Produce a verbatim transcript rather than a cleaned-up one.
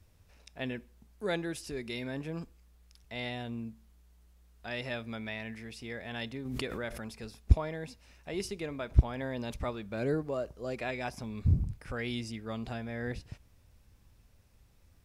and it renders to a game engine, and I have my managers here, and I do get reference because pointers, I used to get them by pointer, and that's probably better, but like I got some crazy runtime errors.